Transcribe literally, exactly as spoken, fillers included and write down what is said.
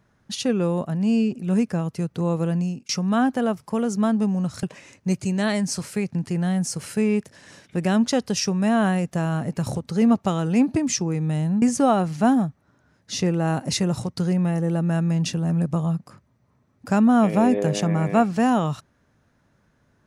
שלו, אני לא הכרתי אותו, אבל אני שומעת עליו כל הזמן במונח נתינה אינסופית, נתינה אינסופית, וגם כשאתה שומע את, ה, את החותרים הפרלימפיים שהוא אימן, איזו אהבה של, ה, של החותרים האלה למאמן שלהם לברק. כמה אהבה הייתה שם, אהבה וערך.